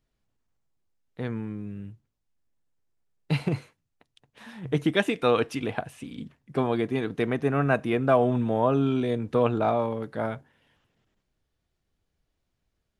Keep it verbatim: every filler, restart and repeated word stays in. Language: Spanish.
Em, Es que casi todo Chile es así. Como que tiene- te meten en una tienda o un mall en todos lados acá.